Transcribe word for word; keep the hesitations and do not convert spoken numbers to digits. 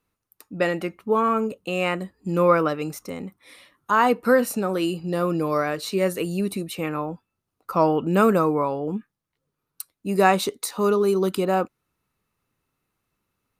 Benedict Wong, and Nora Livingston. I personally know Nora. She has a YouTube channel called No No Roll. You guys should totally look it up.